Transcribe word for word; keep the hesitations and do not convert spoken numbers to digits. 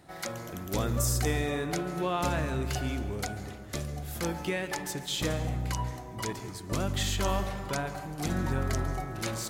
And once in a while he would forget to check that his workshop back window was